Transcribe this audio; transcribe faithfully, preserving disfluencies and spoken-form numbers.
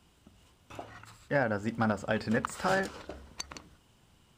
Ja, da sieht man das alte Netzteil.